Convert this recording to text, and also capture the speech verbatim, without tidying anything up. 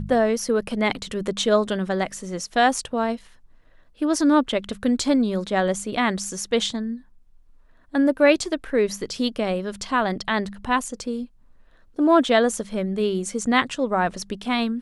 those who were connected with the children of Alexis's first wife, he was an object of continual jealousy and suspicion, and the greater the proofs that he gave of talent and capacity, the more jealous of him these his natural rivals became.